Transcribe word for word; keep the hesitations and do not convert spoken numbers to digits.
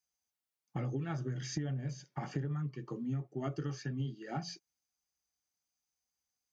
Algunas versiones afirman que comió cuatro semillas